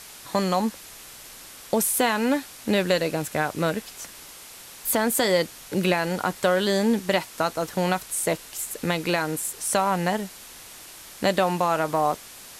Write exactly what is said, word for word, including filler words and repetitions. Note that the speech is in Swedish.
honom. Och sen, nu blir det ganska mörkt. Sen säger Glenn att Darlene berättat att hon haft sex med Glenns söner när de bara var